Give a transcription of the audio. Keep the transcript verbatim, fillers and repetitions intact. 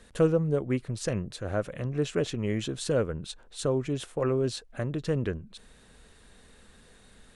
Tell them that we consent to have endless retinues of servants, soldiers, followers, and attendants.